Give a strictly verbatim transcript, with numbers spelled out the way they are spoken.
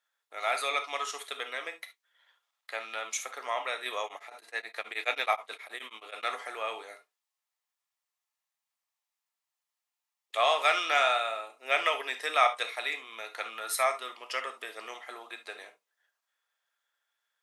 انا عايز اقول لك مره شفت برنامج، كان مش فاكر مع عمرو اديب او مع حد تاني، كان بيغني لعبد الحليم، غنى له حلو قوي يعني. اه غنى غنى اغنيتين لعبد الحليم، كان سعد المجرد بيغنيهم حلو جدا يعني.